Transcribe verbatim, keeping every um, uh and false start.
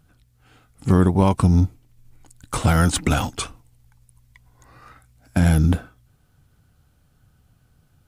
Ver to welcome Clarence Blount. And